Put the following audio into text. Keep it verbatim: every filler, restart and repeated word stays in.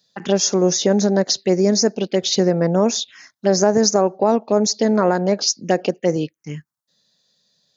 resolucions en expedients de protecció de menors, les dades del qual consten a l'annex d'aquest edicte.